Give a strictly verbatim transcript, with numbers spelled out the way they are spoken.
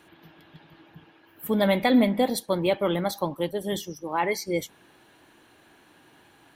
Fundamentalmente respondía a problemas concretos de sus hogares y de su